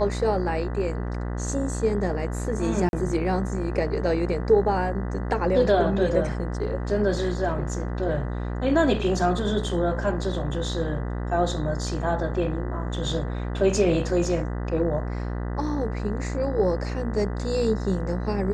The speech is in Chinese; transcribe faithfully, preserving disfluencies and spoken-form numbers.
需要来一点新鲜的来刺激一下自己、嗯、让自己感觉到有点多巴胺的大量分泌的感觉，真的是这样子。对，哎，那你平常就是除了看这种，就是还有什么其他的电影吗？就是推荐一推荐给我。哦，平时我看的电影的话，如